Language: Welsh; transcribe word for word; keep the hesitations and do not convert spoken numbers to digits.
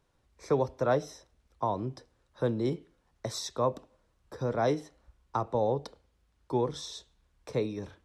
Llywodraeth, ond, hynny, esgob, cyrraedd, a bod, gwrs, ceir.